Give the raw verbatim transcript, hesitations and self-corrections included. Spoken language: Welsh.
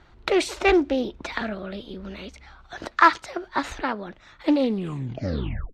Does dim byd ar ôl i wneud, ond ateb athrawon yn union.